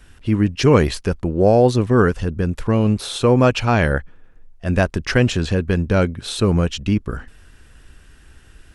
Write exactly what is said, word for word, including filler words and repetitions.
He rejoiced that the walls of earth had been thrown so much higher, and that the trenches had been dug so much deeper.